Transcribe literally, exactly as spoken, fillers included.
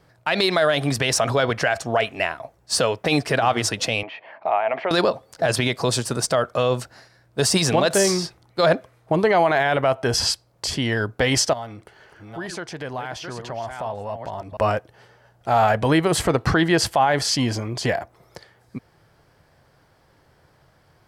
I made my rankings based on who I would draft right now. So things could obviously change, uh, and I'm sure they will as we get closer to the start of the season. One Let's thing, go ahead. One thing I want to add about this tier, based on no. research I did last year, which I want to follow up on, but uh, I believe it was for the previous five seasons. Yeah.